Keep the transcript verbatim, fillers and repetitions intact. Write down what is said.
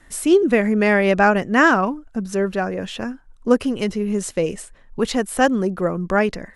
"Seem very merry about it now," observed Alyosha, looking into his face, which had suddenly grown brighter.